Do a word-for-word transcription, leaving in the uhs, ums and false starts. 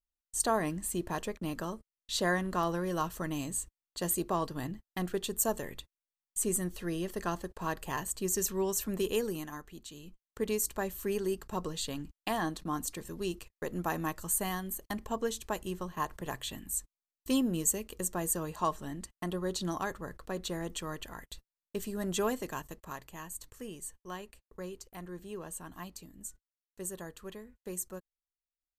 Starring C. Patrick Nagel, Sharon Gollery-LaFournaise, Jesse Baldwin, and Richard Southard. Season three of the Gothic Podcast uses rules from the Alien R P G, produced by Free League Publishing, and Monster of the Week, written by Michael Sands and published by Evil Hat Productions. Theme music is by Zoe Hovland, and original artwork by Jared George Art. If you enjoy the Gothic Podcast, please like, rate, and review us on iTunes. Visit our Twitter, Facebook,